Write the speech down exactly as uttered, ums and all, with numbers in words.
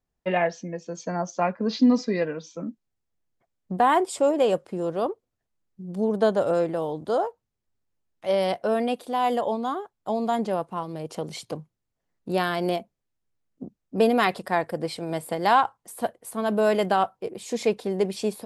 Söylersin mesela sen hasta arkadaşını nasıl uyarırsın? Ben şöyle yapıyorum. Burada da öyle oldu. Ee, örneklerle ona ondan cevap almaya çalıştım. Yani benim erkek arkadaşım mesela sa- sana böyle da şu şekilde bir şey